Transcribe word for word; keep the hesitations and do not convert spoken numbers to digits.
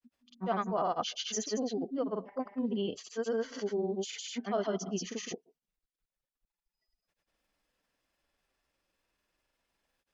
让我时速六百公里，时速全靠自己技术。